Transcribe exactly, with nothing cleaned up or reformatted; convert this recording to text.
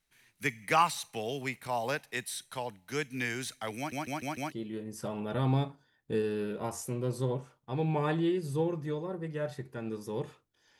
The gospel, we call it. It's called good news. I want, want, want, want. Geliyor insanlara ama e, aslında zor. Ama maliyeyi zor diyorlar ve gerçekten de zor.